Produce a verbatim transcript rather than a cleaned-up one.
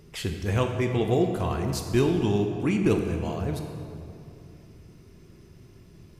to help people of all kinds build or rebuild their lives